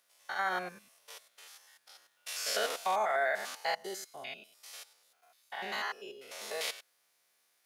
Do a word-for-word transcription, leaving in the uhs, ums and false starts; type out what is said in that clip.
Um, so far, at this point, I'm happy with